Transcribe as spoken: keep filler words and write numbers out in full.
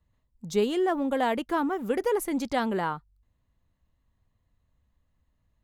ஜெயில்ல உங்கள அடிக்காம விடுதலை செஞ்சுட்டாங்களா?